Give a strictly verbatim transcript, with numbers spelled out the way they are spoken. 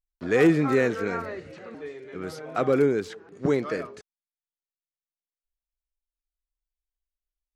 Ladies and gentlemen, it was A Balloonist Quintet.